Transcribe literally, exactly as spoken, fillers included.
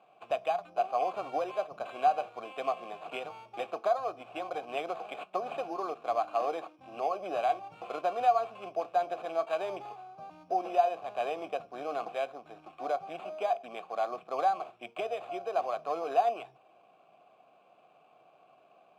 Destacar las famosas huelgas ocasionadas por el tema financiero. Le tocaron los diciembres negros que estoy seguro los trabajadores no olvidarán, pero también avances importantes en lo académico. Unidades académicas pudieron ampliar su infraestructura física y mejorar los programas. ¿Y qué decir del laboratorio Lania?